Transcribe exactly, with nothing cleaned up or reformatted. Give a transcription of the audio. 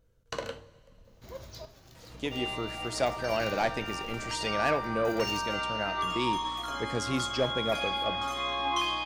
give you for, for South Carolina that I think is interesting, and I don't know what he's going to turn out to be because he's jumping up a, a